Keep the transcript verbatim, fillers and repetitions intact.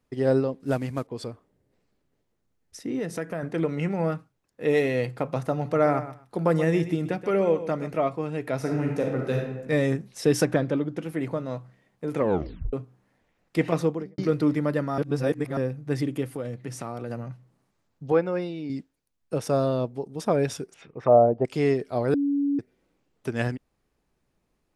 Sería lo- la misma cosa. Sí, exactamente lo mismo. ¿Eh? Eh, capaz estamos para compañías distintas, pero también trabajo desde casa como intérprete. Eh, sé exactamente a lo que te referís cuando el trabajo. ¿Qué pasó, por ejemplo, Y en tu última llamada? Empecé a decir que fue pesada la llamada. bueno, y, o sea, vo- vos, sabés, o sea, ya que ahora tenés